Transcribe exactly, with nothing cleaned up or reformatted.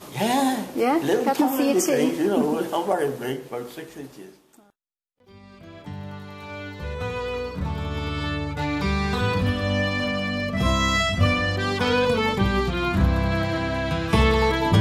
Yeah. Yeah, little got to see it too. You know, I'm very big, about six inches.